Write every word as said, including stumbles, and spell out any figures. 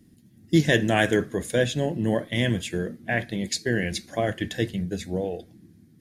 He had neither professional nor amateur acting experience prior to taking this role.